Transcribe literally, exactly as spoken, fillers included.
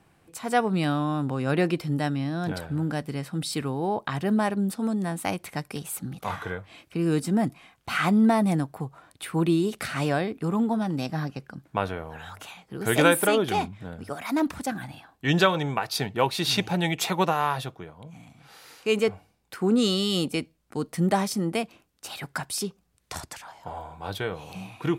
찾아보면 뭐 여력이 된다면 네. 전문가들의 솜씨로 아름아름 소문난 사이트가 꽤 있습니다. 아, 그래요? 그리고 요즘은 반만 해놓고 조리, 가열 이런 것만 내가 하게끔. 맞아요. 이렇게. 그리고 별게 다 있더라고요. 네. 요란한 포장 안 해요. 윤장훈님 마침 역시 시판용이 네. 최고다 하셨고요. 네. 그러니까 이제 어. 돈이 이제 뭐 든다 하시는데 재료값이 더 들어요. 어, 맞아요. 네. 그리고